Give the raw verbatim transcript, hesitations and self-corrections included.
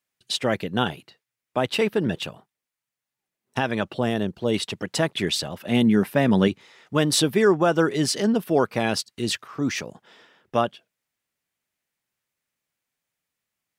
Strike at Night by Chafin Mitchell. Having a plan in place to protect yourself and your family when severe weather is in the forecast is crucial, but